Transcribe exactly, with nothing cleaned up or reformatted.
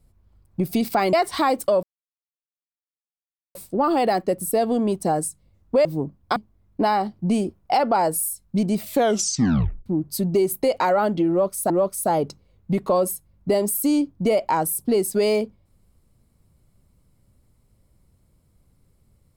You fit find get height of one hundred thirty-seven meters wey na the Ebers be the first people to dey stay around the rock side, rock side because dem see there as place where